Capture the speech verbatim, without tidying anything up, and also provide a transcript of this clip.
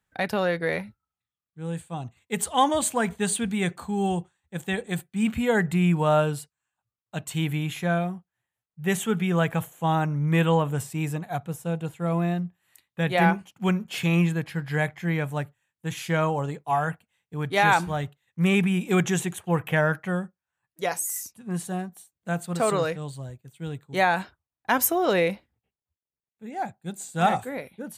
I totally agree. Really fun. It's almost like this would be a cool if there if B P R D was a T V show. This would be like a fun middle of the season episode to throw in that yeah. didn't, wouldn't change the trajectory of like the show or the arc. It would yeah. just like maybe it would just explore character. Yes, in a sense, that's what totally. it sort of feels like. It's really cool. Yeah, absolutely. But yeah, good stuff. I agree. Good